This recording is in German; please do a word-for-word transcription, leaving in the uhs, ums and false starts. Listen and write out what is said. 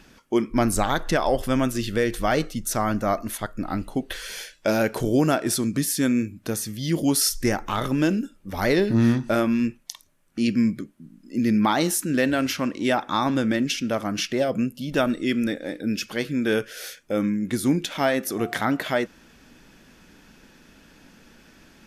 Und man sagt ja auch, wenn man sich weltweit die Zahlen, Daten, Fakten anguckt, äh, Corona ist so ein bisschen das Virus der Armen, weil mhm. ähm, eben in den meisten Ländern schon eher arme Menschen daran sterben, die dann eben eine entsprechende ähm, Gesundheits- oder Krankheit